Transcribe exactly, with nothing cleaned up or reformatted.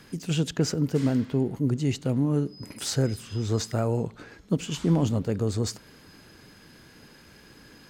I troszeczkę sentymentu gdzieś tam w sercu zostało. No przecież nie można tego zostawić.